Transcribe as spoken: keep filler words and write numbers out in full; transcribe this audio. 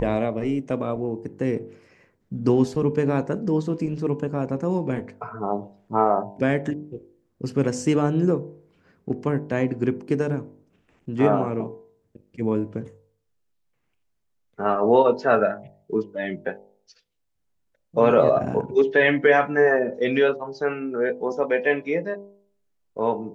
प्यारा भाई, तब आप वो कितने, दो सौ रुपए का आता, दो सौ तीन सौ रुपए का आता था वो बैट। हाँ हाँ बैट लो, उस पर रस्सी बांध लो, ऊपर टाइट ग्रिप की तरह, जे मारो हाँ की बॉल पे। हाँ, वो अच्छा था उस टाइम पे। और अ, यार उस टाइम पे आपने एनुअल फंक्शन वो सब अटेंड किए थे? और